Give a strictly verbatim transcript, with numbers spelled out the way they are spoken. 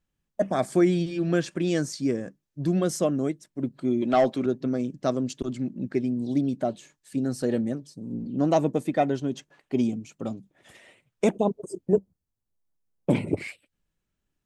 Epá, foi uma experiência de uma só noite, porque na altura também estávamos todos um um bocadinho limitados financeiramente, não dava para ficar as noites que queríamos, pronto. Epá, mas